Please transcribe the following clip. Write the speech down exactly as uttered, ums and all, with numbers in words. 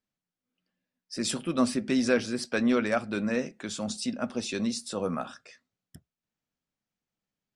C'est surtout dans ses paysages espagnols et ardennais que son style impressionniste se remarque.